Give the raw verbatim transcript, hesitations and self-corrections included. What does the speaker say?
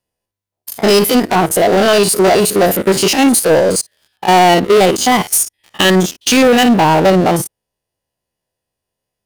I mean, think about it. When I used to work, I used to work for British Home Stores, uh, B H S, and do you remember when I was